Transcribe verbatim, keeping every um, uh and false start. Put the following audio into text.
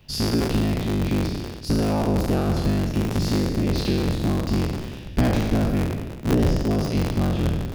So the connection juice, so that all those Dallas fans get to see the Patriots quality. Patrick Duffy, this was a pleasure.